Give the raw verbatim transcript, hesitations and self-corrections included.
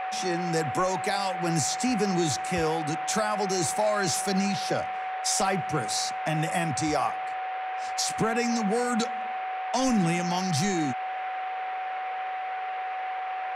that broke out when Stephen was killed traveled as far as Phoenicia, Cyprus, and Antioch, spreading the word only among Jews.